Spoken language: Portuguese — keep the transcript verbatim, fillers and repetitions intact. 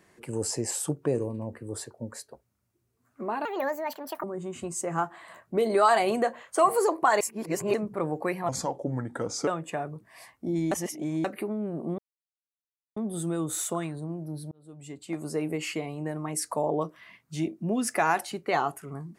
que você superou, não o que você conquistou. Maravilhoso, eu acho que não tinha como a gente encerrar melhor ainda. Só vou fazer um parênteses que você me provocou em relação à comunicação, não, Thiago. E, e sabe que um, um, um dos meus sonhos, um dos meus objetivos é investir ainda numa escola de música, arte e teatro, né?